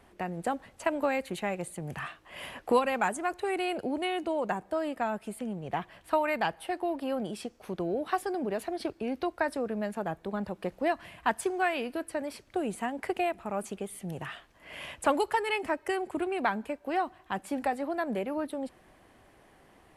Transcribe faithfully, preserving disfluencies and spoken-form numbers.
있다는 점 참고해 주셔야겠습니다. 구월의 마지막 토요일인 오늘도 낮더위가 기승입니다. 서울의 낮 최고 기온 이십구 도, 화수는 무려 삼십일 도까지 오르면서 낮 동안 덥겠고요. 아침과의 일교차는 십 도 이상 크게 벌어지겠습니다. 전국 하늘엔 가끔 구름이 많겠고요. 아침까지 호남 내륙을 중심으로